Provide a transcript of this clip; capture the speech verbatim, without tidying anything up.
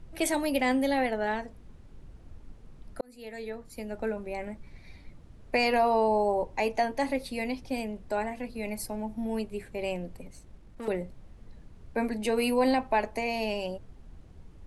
Que sea muy grande, la verdad, considero yo, siendo colombiana. Pero hay tantas regiones que en todas las regiones somos muy diferentes. Full. Por ejemplo, yo vivo en la parte